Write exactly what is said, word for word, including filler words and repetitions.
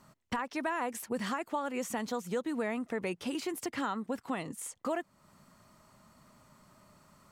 Pack your bags with high-quality essentials you'll be wearing for vacations to come with Quince. Go to